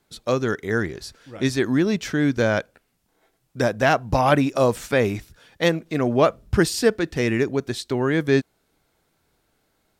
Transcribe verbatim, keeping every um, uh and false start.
other areas. Right. Is it really true that that that body of faith, and you know what precipitated it with the story of Israel,